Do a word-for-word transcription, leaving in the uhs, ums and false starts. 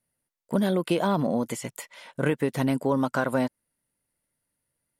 Kun hän luki aamu-uutiset, rypyt hänen kulmakarvojen